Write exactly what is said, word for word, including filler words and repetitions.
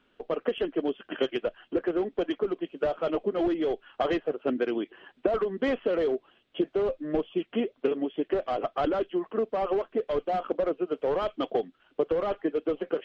پرکشن کې موسیقي غږیده لکه زموږ په دې کلو کې چې دا خانکونه وي او هغې سره سندرې وي. دا لومبې سړی و چې د موسیقي د موسیقي آله جوړ کړو په هغه وخت کې. او دا خبره زه د تورات نه کوم، په تورات کې د ذکر